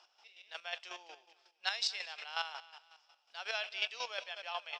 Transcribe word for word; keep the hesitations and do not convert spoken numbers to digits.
Number two, nine shin amla. Now we are D two, we can be our mate.